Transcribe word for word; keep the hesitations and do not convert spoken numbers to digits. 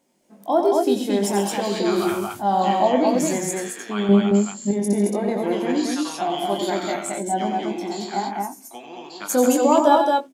All these features I'm showing you um, already exist in the earlier versions of FortiGate X eleven and ten apps. So we brought up